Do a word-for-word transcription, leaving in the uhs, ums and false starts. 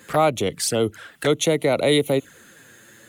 projects. So go check out A F A.